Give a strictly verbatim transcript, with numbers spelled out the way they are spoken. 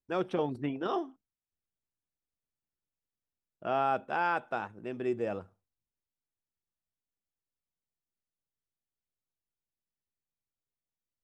Não é o Tchãozinho, não? Ah, tá, tá. Lembrei dela.